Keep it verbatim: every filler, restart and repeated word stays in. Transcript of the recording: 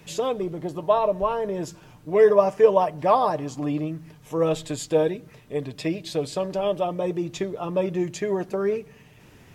Sunday, because the bottom line is, where do I feel like God is leading for us to study and to teach? So sometimes I may be two, I may do two or three.